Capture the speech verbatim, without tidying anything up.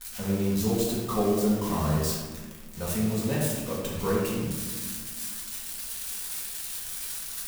and in exhausted calls and cries, nothing was left but to break in.